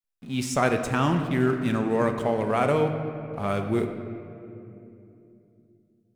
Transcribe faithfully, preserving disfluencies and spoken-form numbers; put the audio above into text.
east side of town here in Aurora, Colorado. Uh, we're,